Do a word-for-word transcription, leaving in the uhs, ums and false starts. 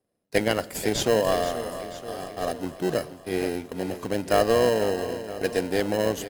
tengan acceso a, a, a la cultura. Eh, como hemos comentado, pretendemos